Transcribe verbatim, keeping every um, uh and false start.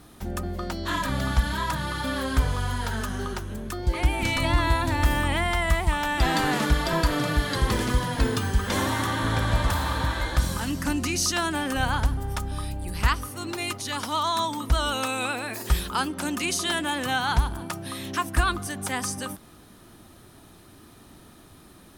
Unconditional love, you have for me, Jehovah. Unconditional love, I've come to testify.